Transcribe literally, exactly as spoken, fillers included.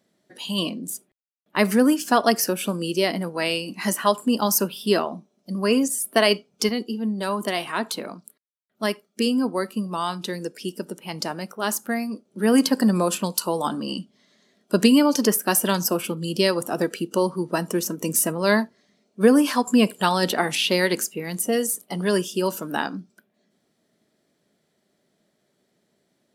pains. I've really felt like social media in a way has helped me also heal in ways that I didn't even know that I had to. Like being a working mom during the peak of the pandemic last spring really took an emotional toll on me. But being able to discuss it on social media with other people who went through something similar really helped me acknowledge our shared experiences and really heal from them.